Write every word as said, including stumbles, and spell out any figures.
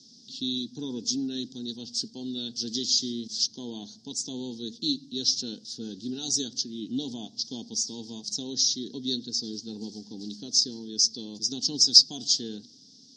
prorodzinnej, ponieważ przypomnę, że dzieci w szkołach podstawowych i jeszcze w gimnazjach, czyli nowa szkoła podstawowa, w całości objęte są już darmową komunikacją. Jest to znaczące wsparcie